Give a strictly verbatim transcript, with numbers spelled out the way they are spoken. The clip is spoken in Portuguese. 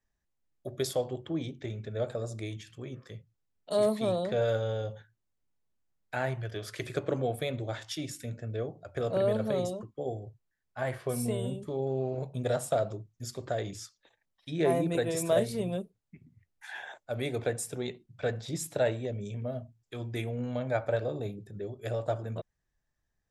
o pessoal do Twitter, entendeu? Aquelas gays de Twitter que fica, Aham, ai meu Deus, que fica promovendo o artista, entendeu? Pela primeira vez aham, pro povo. Ai, foi sim. muito engraçado escutar isso. E Ai, aí, pra amiga, eu distrair, imagino. amiga, pra distrair, para distrair a minha irmã, eu dei um mangá pra ela ler, entendeu? Ela tava lendo